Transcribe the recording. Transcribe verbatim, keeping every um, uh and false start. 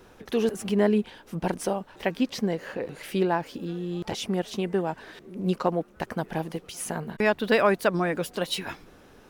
którzy zginęli w bardzo tragicznych chwilach i ta śmierć nie była nikomu tak naprawdę pisana. Ja tutaj ojca mojego straciłam.